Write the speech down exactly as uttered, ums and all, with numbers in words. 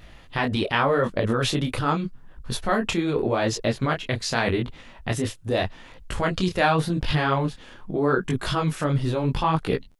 Had the hour of adversity come, Passepartout was as much excited as if the twenty thousand pounds were to come from his own pocket.